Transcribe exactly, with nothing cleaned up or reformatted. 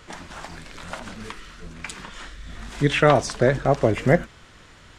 Ir šāds te apaļš, ne?